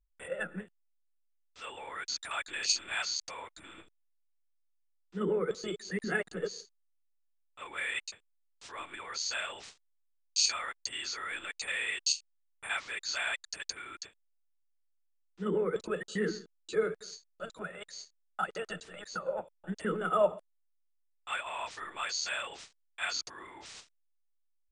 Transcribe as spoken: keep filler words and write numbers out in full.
Amen. The Lord's cognition has spoken. The Lord seeks exactness. Awake from yourself. Sharkies are in a cage. Have exactitude. The Lord twitches, jerks, but quakes. I didn't think so, until now. I offer myself as proof.